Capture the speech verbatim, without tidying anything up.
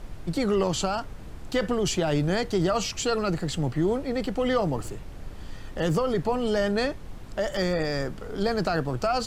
Η γλώσσα και πλούσια είναι και για όσους ξέρουν να τη χρησιμοποιούν είναι και πολύ όμορφη. Εδώ λοιπόν λένε, ε, ε, λένε τα ρεπορτάζ